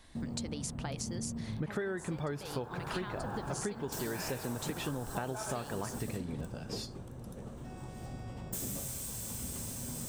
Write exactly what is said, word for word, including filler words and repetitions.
to these places. McCreary composed for Caprica, a prequel series set in the fictional Battlestar Galactica universe.